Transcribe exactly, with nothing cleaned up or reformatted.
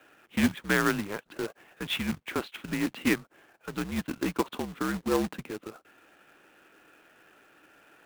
He looked merrily at her, and she looked trustfully at him, and I knew that they got on very well together.